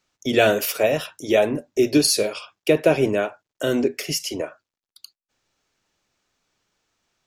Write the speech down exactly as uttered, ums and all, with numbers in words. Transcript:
Il a un frère, Jan, et deux sœurs, Katarina and Kristina.